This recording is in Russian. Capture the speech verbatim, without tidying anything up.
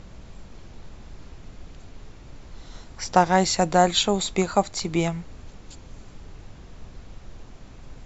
старайся дальше успехов тебе